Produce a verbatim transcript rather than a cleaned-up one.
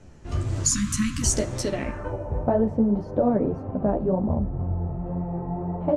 So take a step today by listening to stories about your mom.